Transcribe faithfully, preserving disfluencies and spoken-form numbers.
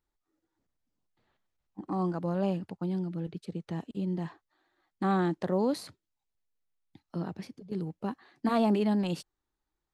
Oh, nggak boleh. Pokoknya nggak boleh diceritain dah. Nah, terus eh, apa sih tadi lupa. Nah, yang di Indonesia.